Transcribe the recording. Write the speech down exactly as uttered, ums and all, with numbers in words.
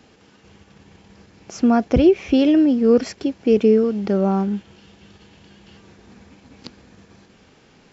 смотри фильм юрский период два